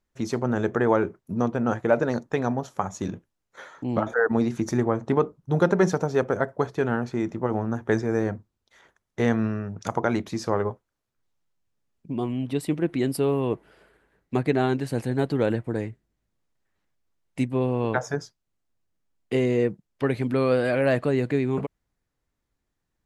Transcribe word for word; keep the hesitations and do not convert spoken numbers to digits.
difícil ponerle, pero igual no, te, no es que la tene- tengamos fácil. Va a Mm. ser muy difícil igual. Tipo, ¿nunca te pensaste así a, pe- a cuestionar si tipo alguna especie de em, apocalipsis o algo? Mm, Yo siempre pienso más que nada en desastres naturales por ahí. ¿Qué Tipo, haces? eh, por ejemplo, agradezco a Dios que vivimos